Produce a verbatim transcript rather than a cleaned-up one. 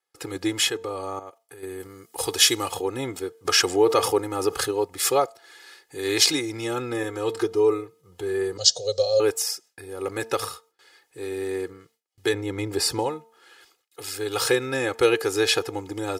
אתם יודעים שבחודשים האחרונים ובשבועות האחרונים מאז הבחירות בפרט, יש לי עניין מאוד גדול במה שקורה בארץ על המתח בין ימין ושמאל, ולכן הפרק הזה שאתם עומדים